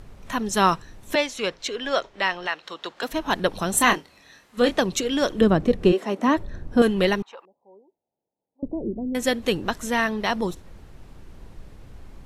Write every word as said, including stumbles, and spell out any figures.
thăm dò, phê duyệt trữ lượng đang làm thủ tục cấp phép hoạt động khoáng sản, với tổng trữ lượng đưa vào thiết kế khai thác hơn mười lăm triệu mét khối. Ủy ban nhân dân tỉnh Bắc Giang đã bổ